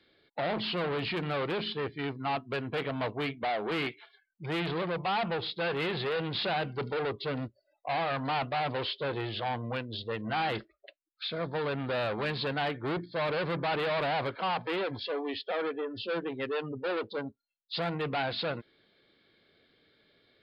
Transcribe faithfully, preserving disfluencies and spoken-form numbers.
Also, as you notice, if you've not been picking them up week by week, these little Bible studies inside the bulletin are my Bible studies on Wednesday night. Several in the Wednesday night group thought everybody ought to have a copy, and so we started inserting it in the bulletin Sunday by Sunday.